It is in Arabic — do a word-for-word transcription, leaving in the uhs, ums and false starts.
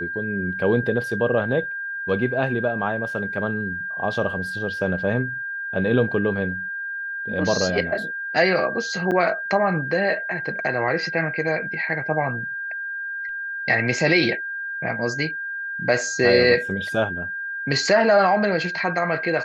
ويكون كونت نفسي بره هناك، واجيب اهلي بقى معايا مثلا كمان عشرة خمستاشر سنه، فاهم؟ انقلهم كلهم هنا، بره بص يعني اقصد. يعني ايوه، بص هو طبعا ده هتبقى لو عرفت تعمل كده دي حاجه طبعا يعني مثاليه، فاهم قصدي؟ بس ايوه آه، بس مش سهله. مش سهله، وانا عمري ما شفت حد عمل كده